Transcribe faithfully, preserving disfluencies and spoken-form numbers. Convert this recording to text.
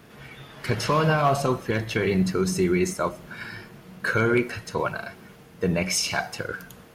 Katona also featured in two series of "Kerry Katona: The Next Chapter".